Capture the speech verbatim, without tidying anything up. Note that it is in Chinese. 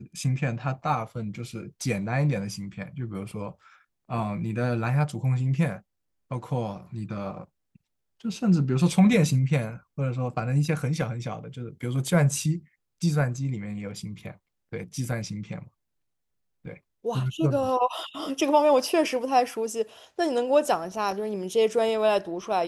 芯片它大部分就是简单一点的芯片，就比如说，啊、呃，你的蓝牙主控芯片，包括你的，就甚至比如说充电芯片，或者说反正一些很小很小的，就是比如说计算器、计算机里面也有芯片，对，计算芯片嘛，对，就哇，这是各种。个这个方面我确实不太熟悉。那你能给我讲一下，就是你们这些专业未来读出来